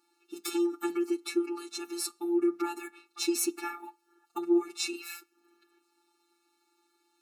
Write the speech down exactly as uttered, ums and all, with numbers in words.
He came under the tutelage of his older brother, Chisikau, a war chief.